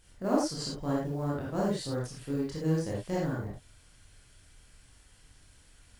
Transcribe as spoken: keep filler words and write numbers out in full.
It also supplied the want of other sorts of food to those that fed on it.